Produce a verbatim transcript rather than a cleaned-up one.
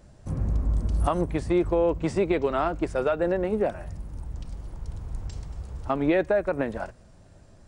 हम किसी को किसी के गुनाह की सजा देने नहीं जा रहे हैं, हम ये तय करने जा रहे हैं